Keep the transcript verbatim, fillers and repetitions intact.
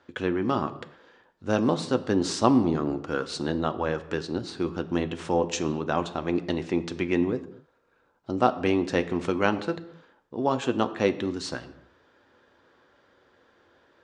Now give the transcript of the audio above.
remarked, "There must have been some young person in that way of business who had made a fortune without having anything to begin with, and that being taken for granted, why should not Kate do the same?"